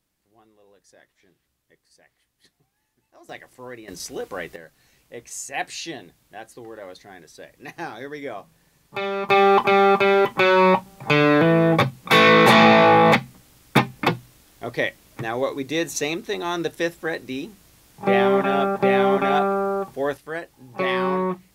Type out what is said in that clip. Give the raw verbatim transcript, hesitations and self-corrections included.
One little exception. Exception. That was like a Freudian slip right there. Exception. That's the word I was trying to say. Now, here we go. Okay, now what we did, same thing on the fifth fret D. Down, up, down, up. Fourth fret, down.